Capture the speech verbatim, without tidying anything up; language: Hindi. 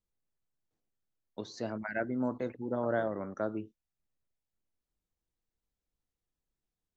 उससे हमारा भी मोटिव पूरा हो रहा है और उनका भी।